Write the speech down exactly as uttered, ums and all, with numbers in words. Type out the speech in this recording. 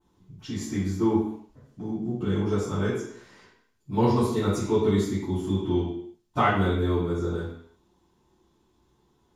čistý vzduch, úplne úžasná vec. Možnosti na cykloturistiku sú tu takmer neobmedzené.